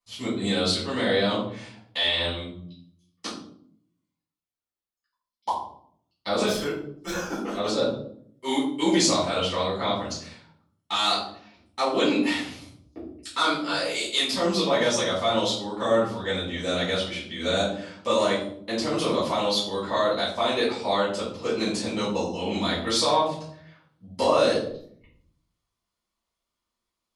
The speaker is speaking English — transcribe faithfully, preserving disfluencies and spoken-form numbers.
you know, Super Mario, and I was it. How was it? U Ubisoft had a stronger conference. Uh, I wouldn't. I'm I, in terms of I guess like a final scorecard. If we're gonna do that, I guess we should do that. But like in terms of a final scorecard, I find it hard to put Nintendo below Microsoft. But